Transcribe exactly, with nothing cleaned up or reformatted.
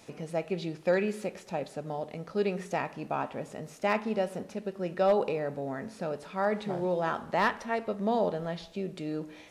because that gives you thirty-six types of mold, including Stachybotrys. And Stachy doesn't typically go airborne, so it's hard to right. rule out that type of mold unless you do